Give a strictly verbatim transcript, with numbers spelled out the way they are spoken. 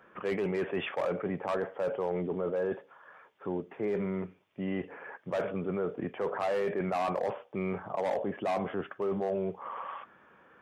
regelmäßig, vor allem für die Tageszeitung Junge Welt, zu Themen, die im weitesten Sinne die Türkei, den Nahen Osten, aber auch islamische Strömungen